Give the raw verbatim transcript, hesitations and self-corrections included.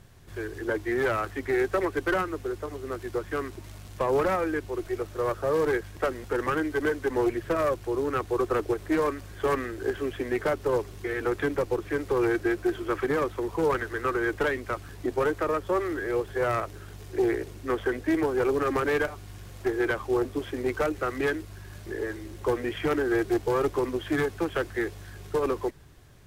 la actividad, así que estamos esperando, pero estamos en una situación favorable porque los trabajadores están permanentemente movilizados por una por otra cuestión. Son es un sindicato que el ochenta por ciento de, de, de sus afiliados son jóvenes menores de treinta y por esta razón, eh, o sea, eh, nos sentimos de alguna manera desde la juventud sindical también en condiciones de, de poder conducir esto, ya que todos los